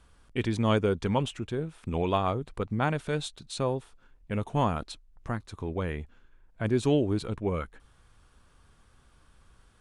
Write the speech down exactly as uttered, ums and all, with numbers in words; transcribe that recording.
It is neither demonstrative nor loud, but manifests itself in a quiet, practical way, and is always at work.